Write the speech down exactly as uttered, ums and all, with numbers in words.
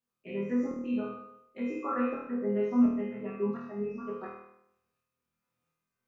En este sentido, es incorrecto pretender someterme ya que un mecanismo de participación